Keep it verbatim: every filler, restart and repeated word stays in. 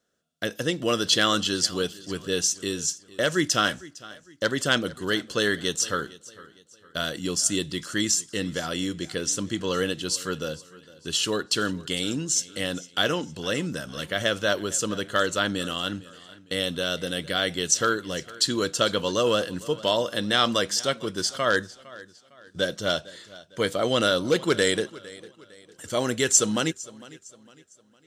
I, I think one of the challenges with, with this is every time, every time a great player gets hurt, uh, you'll see a decrease in value because some people are in it just for the, the short-term gains, and I don't blame them. Like I have that with some of the cards I'm in on, and uh, then a guy gets hurt, like Tua Tagovailoa in football, and now I'm like stuck with this card that, uh, boy, if I want to liquidate it, if I want to get some money,